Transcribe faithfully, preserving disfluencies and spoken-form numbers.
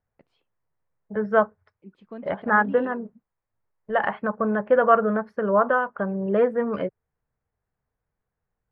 بالظبط. انتي كنتي احنا بتعملي ايه؟ عندنا، لا احنا كنا كده برضو نفس الوضع، كان لازم